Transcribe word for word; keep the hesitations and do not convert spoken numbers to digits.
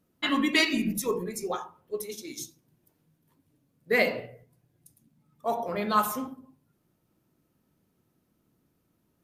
nínú bíbélì ibi tí obìnrin ti wà tó ti ń ṣe èṣù. Bẹ́ẹ̀ ọkùnrin la fún